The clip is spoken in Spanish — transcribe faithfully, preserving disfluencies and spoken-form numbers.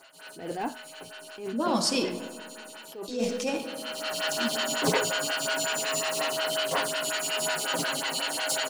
¿verdad? No, sí. Entonces, ¿qué Y es opinas? que